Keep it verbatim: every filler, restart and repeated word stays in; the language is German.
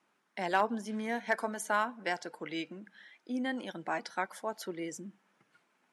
Erlauben Sie mir, Herr Kommissar, werte Kollegen, Ihnen Ihren Beitrag vorzulesen.